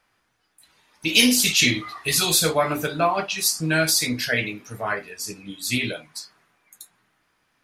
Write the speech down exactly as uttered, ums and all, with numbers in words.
The institute is also one of the largest nursing training providers in New Zealand.